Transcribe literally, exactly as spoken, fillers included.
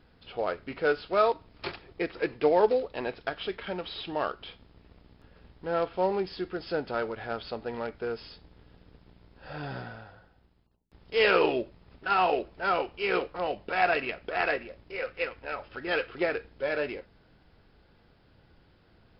toy because, well, it's adorable and it's actually kind of smart. Now, if only Super Sentai would have something like this. Ew! No! No! Ew! Oh, bad idea! Bad idea! Ew! Ew! No! Forget it! Forget it! Bad idea!